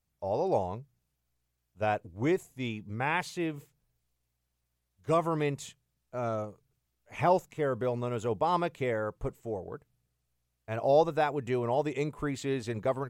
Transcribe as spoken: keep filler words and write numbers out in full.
all along that with the massive government uh, health care bill known as Obamacare put forward, and all that that would do, and all the increases in government